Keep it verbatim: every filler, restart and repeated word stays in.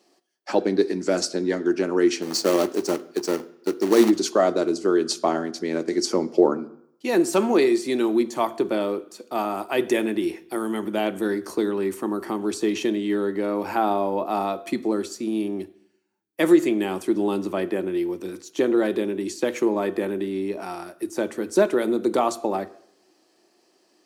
helping to invest in younger generations. So it's a, it's a, the way you describe that is very inspiring to me. And I think it's so important. Yeah, in some ways, you know, we talked about uh, identity. I remember that very clearly from our conversation a year ago, how uh, people are seeing everything now through the lens of identity, whether it's gender identity, sexual identity, uh, et cetera, et cetera, and that the gospel act